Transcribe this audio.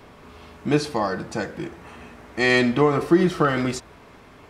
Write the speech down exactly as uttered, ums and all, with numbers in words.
Misfire detected. And during the freeze frame, we